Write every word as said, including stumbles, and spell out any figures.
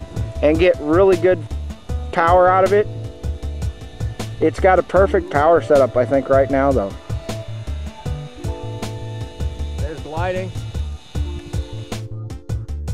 and get really good power out of it. It's got a perfect power setup, I think, right now though. There's gliding.